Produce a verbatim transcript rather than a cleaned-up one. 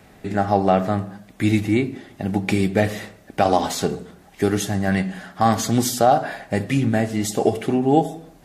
edilən hallardan biridir. Yəni, bu qeybət bəlasıdır. Görürsən, yəni, hansımızsa bir məclisdə otururuq,